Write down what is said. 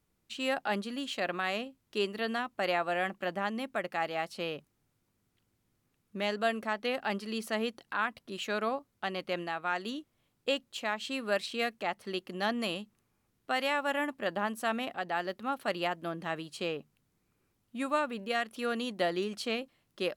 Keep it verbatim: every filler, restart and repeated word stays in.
અંજલિ શર્માએ કેન્દ્રના પર્યાવરણ પ્રધાનને પડકાર્યા છે. મેલબર્ન ખાતે અંજલિ સહિત આઠ કિશોરો અને તેમના વાલી એક છ્યાસી વર્ષીય કેથલિક નનને પર્યાવરણ પ્રધાન સામે અદાલતમાં ફરિયાદ નોંધાવી છે. યુવા વિદ્યાર્થીઓની દલીલ છે કે